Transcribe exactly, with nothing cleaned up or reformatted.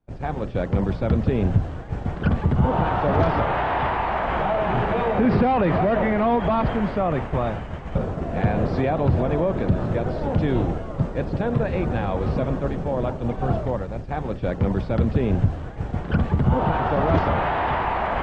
Havlicek, number seventeen. So Russell. Two Celtics working an old Boston Celtic play. And Seattle's Lenny Wilkins gets two. It's ten to eight now with seven thirty-four left in the first quarter. That's Havlicek, number seventeen. So Russell.